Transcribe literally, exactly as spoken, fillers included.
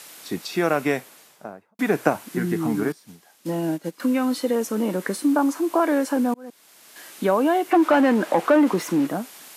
치열하게 협의를 했다 이렇게 음. 강조를 했습니다. 네, 대통령실에서는 이렇게 순방 성과를 설명을 했. 여야의 평가는 엇갈리고 있습니다.